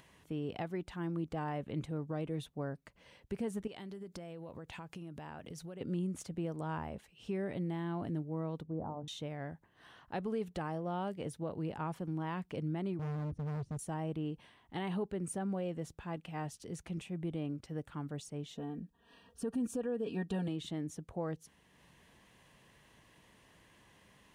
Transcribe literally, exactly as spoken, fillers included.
every time we dive into a writer's work, because at the end of the day, what we're talking about is what it means to be alive, here and now in the world we all share. I believe dialogue is what we often lack in many realms of our society, and I hope in some way this podcast is contributing to the conversation. So consider that your donation supports